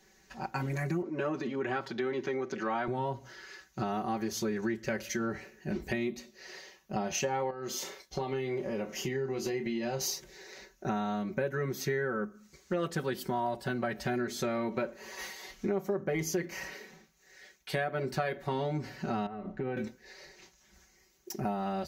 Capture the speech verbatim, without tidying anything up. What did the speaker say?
I mean, I don't know that you would have to do anything with the drywall. Uh, obviously, retexture and paint. Uh, showers, plumbing, it appeared was A B S. Um, bedrooms here are relatively small, ten by ten or so, but you know, for a basic cabin type home, uh, good uh,